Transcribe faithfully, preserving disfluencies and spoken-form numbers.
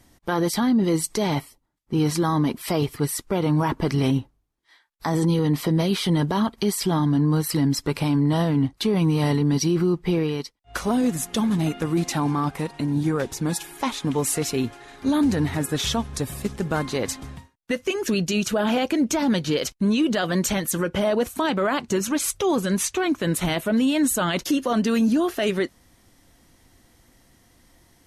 By the time of his death, the Islamic faith was spreading rapidly. As new information about Islam and Muslims became known during the early medieval period, clothes dominate the retail market in Europe's most fashionable city. London has the shop to fit the budget. The things we do to our hair can damage it. New Dove Intensa Repair with Fibre Actives restores and strengthens hair from the inside. Keep on doing your favourite...